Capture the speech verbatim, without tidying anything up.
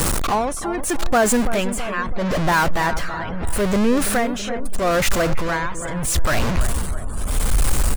All sorts of pleasant things happened about that time, for the new friendship flourished like grass in spring.